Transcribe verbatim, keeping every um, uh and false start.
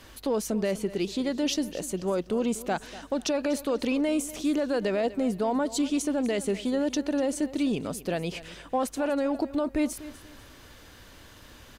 sto osamdeset tri hiljade šezdeset dva turista, od čega je sto trinaest hiljada devetnaest domaćih i sedamdeset hiljada četrdeset tri inostranih. Ostvareno je ukupno petsto